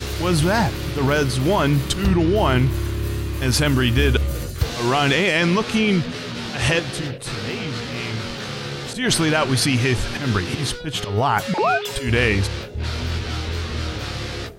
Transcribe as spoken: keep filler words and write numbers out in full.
was that. The Reds won two to one as Hembree did around eight. And looking ahead to today's game, seriously, that we see Hembree. He's pitched a lot in two days.